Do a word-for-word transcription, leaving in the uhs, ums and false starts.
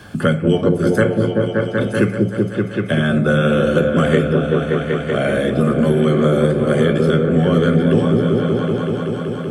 Trying to walk up the steps, and uh, hit my head. I do not know whether my head is at more than the door.